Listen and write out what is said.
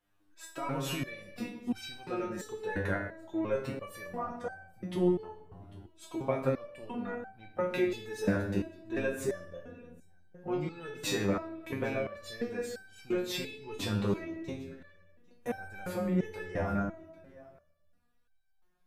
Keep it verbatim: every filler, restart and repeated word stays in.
Stavo sui venti, uscivo dalla discoteca con la tipa firmata. In turno, scopata notturna nei parcheggi deserti delle aziende. Ognuno diceva che bella Mercedes sulla C duecentoventi era della famiglia italiana.